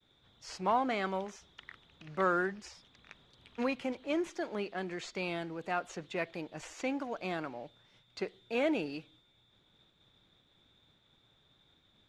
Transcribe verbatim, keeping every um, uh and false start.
small mammals, birds. We can instantly understand without subjecting a single animal to any